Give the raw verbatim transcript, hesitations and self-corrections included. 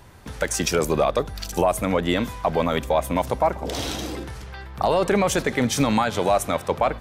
таксі через додаток, власним водієм або навіть власним автопарком. Але отримавши таким чином майже власний автопарк,